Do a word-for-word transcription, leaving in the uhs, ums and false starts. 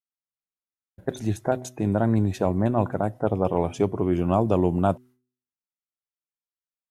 Aquests llistats tindran inicialment el caràcter de relació provisional d'alumnat.